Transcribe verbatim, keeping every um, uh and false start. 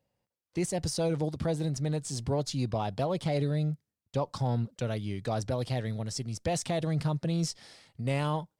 This episode of All the President's Minutes is brought to you by bella catering dot com dot a u. Guys, Bella Catering, one of Sydney's best catering companies, now